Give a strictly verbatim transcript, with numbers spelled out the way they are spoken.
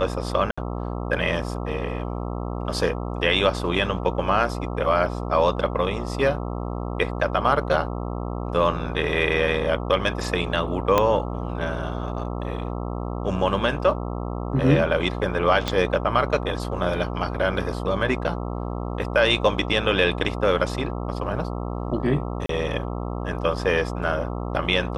esa zona. Tenés, eh, no sé, de ahí vas subiendo un poco más y te vas a otra provincia, que es Catamarca, donde actualmente se inauguró una, eh, un monumento uh-huh. eh, a la Virgen del Valle de Catamarca, que es una de las más grandes de Sudamérica. Está ahí compitiéndole al Cristo de Brasil, más o menos. Okay. Eh, entonces, nada, también